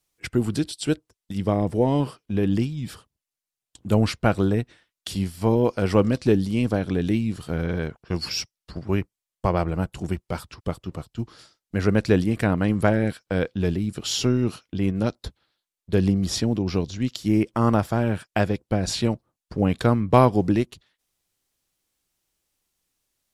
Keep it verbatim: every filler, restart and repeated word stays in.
je peux vous dire tout de suite, il va y avoir le livre dont je parlais, qui va, euh, je vais mettre le lien vers le livre euh, que vous pouvez probablement trouver partout, partout, partout, mais je vais mettre le lien quand même vers euh, le livre sur les notes de l'émission d'aujourd'hui, qui est en affaires avec passion point com barre oblique